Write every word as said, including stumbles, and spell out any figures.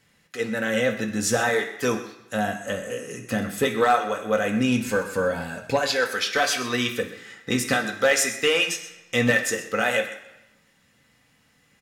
and then I have the desire to uh, uh, kind of figure out what, what I need for, for uh, pleasure, for stress relief, and these kinds of basic things, and that's it. But I have